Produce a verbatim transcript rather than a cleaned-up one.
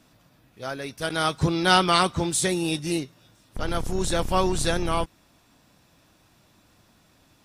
يا ليتنا كنا معكم سيدي فنفوز فوزا عظيما.